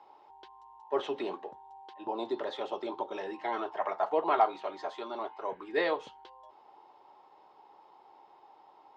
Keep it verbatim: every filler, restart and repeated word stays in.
por su tiempo, el bonito y precioso tiempo que le dedican a nuestra plataforma, a la visualización de nuestros videos.